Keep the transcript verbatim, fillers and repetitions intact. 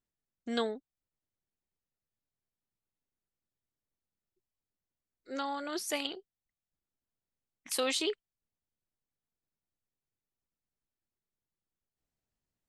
No, no, no sé. Sushi.